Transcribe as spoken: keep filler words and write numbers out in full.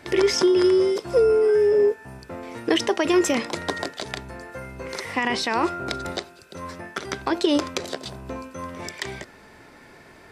Пришли. Ну что, пойдемте. Хорошо. Окей.